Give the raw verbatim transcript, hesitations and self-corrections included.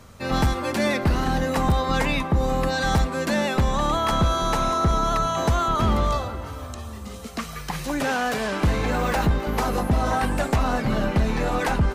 உள்ளார